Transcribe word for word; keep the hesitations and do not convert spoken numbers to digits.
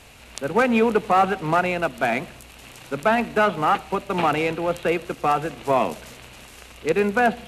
that when you deposit money in a bank, the bank does not put the money into a safe deposit vault. It invests